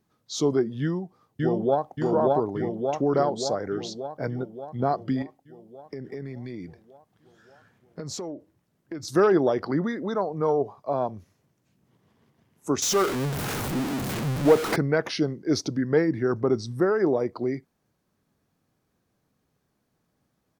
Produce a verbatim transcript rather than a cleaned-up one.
so that you will walk properly toward outsiders and not be in any need. And so it's very likely, we, we don't know um, for certain what connection is to be made here, but it's very likely